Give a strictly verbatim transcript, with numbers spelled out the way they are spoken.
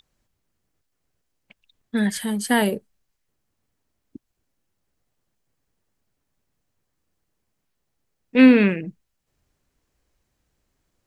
อ่าใช่ใช่อืม